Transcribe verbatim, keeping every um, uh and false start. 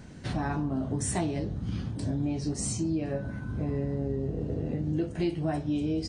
femmes au Sahel, mais aussi euh, euh, le plaidoyer